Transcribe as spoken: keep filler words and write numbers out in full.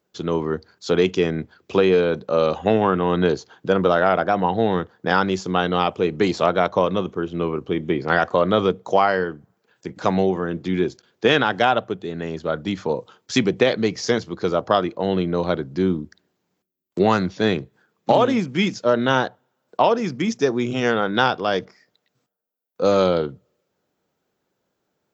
over so they can play a, a horn on this. Then I'll be like, all right, I got my horn. Now I need somebody to know how to play bass. So I got to call another person over to play bass. I got to call another choir to come over and do this. Then I got to put their names by default. See, but that makes sense because I probably only know how to do one thing. Mm-hmm. All these beats are not, all these beats that we hearing are not like, uh,